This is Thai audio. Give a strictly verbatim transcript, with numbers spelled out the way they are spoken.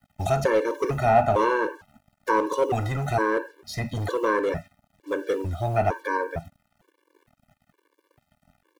ผมเข้าใจครับคุณลูกค้าแต่ว่าตามข้อมูลที่ลูกค้าเช็คอินเข้ามาเนี่ยมันเป็นห้องระดับกลางครับ